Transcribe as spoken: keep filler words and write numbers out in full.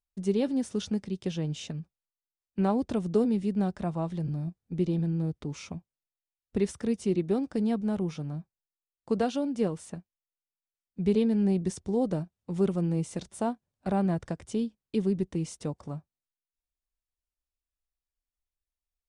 В деревне слышны крики женщин. Наутро в доме видно окровавленную, беременную тушу. При вскрытии ребенка не обнаружено. Куда же он делся? Беременные без плода, вырванные сердца, раны от когтей и выбитые стекла.